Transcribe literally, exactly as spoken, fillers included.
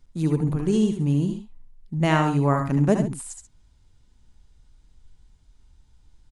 You wouldn't believe me. Now you are convinced.